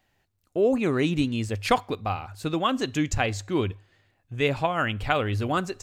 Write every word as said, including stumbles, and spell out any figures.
all you're eating is a chocolate bar. So the ones that do taste good, they're higher in calories. The ones that